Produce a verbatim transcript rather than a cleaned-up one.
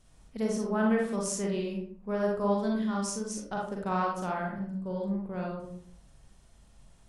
It is a wonderful city where the golden houses of the gods are in the golden grove.